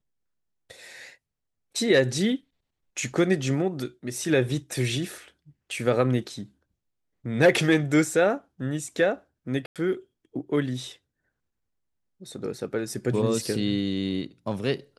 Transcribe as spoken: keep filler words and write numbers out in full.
Qui a dit, tu connais du monde, mais si la vie te gifle, tu vas ramener qui? Nak Mendoza, Niska, Nekfeu ou Oli? Ça doit, ça pas- c'est pas du Bon, Niska. c'est... En vrai,